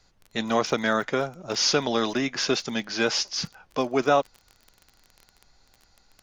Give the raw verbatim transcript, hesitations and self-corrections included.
In North America, a similar league system exists, but without